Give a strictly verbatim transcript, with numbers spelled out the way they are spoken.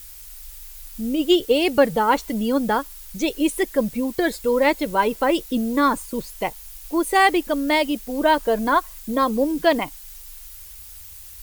मिगी एह् बर्दाश्त निं होंदा जे इस कंप्यूटर स्टोरै च वाई फाई इन्ना सुस्त ऐ। कुसै बी कम्मै गी पूरा करना नामुमकन ऐ।